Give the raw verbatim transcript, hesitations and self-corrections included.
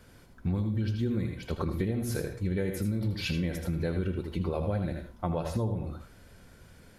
Мы убеждены, что конференция является наилучшим местом для выработки глобальных, обоснованных